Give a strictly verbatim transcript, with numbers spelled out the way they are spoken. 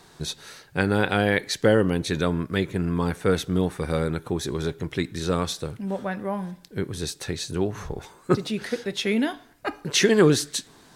And I, I experimented on making my first meal for her, and of course it was a complete disaster. And what went wrong? It was just tasted awful. Did you cook the tuna? The tuna was... T-